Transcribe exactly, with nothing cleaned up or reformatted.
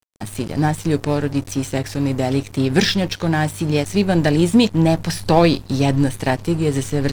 nasilja. Nasilje u porodici, seksualni delikti, vršnjačko nasilje, svi vandalizmi. Ne postoji jedna strategija za sve vrste